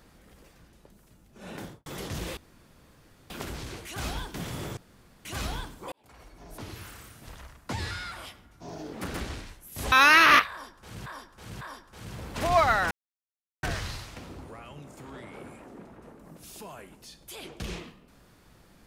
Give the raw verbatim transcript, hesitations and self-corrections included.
Ah! Four. Round three. Fight.